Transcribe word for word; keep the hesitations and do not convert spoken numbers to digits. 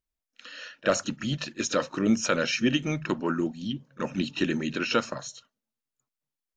Das Gebiet ist aufgrund seiner schwierigen Topologie noch nicht telemetrisch erfasst.